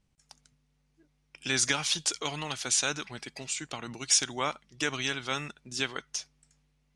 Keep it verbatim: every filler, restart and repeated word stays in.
Les sgraffites ornant la façade ont été conçus par le bruxellois Gabriel van Dievoet.